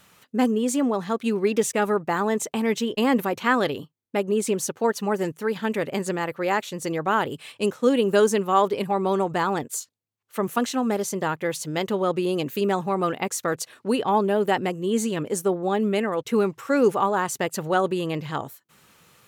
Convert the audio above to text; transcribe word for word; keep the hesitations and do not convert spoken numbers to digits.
Magnesium will help you rediscover balance, energy, and vitality. Magnesium supports more than three hundred enzymatic reactions in your body, including those involved in hormonal balance. From functional medicine doctors to mental well-being and female hormone experts, we all know that magnesium is the one mineral to improve all aspects of well-being and health.